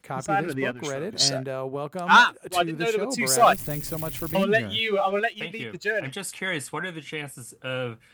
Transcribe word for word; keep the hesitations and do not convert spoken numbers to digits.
copy this book, read it, and uh, welcome ah, to well, the show, Brad. Thanks so much for being here. I'll let here. you. I will let you Thank lead you. the journey. I'm just curious. What are the chances of